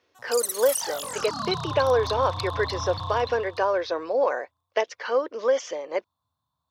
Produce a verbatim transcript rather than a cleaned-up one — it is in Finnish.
Code LISTEN to get fifty dollars off your purchase of five hundred dollars or more. That's code LISTEN at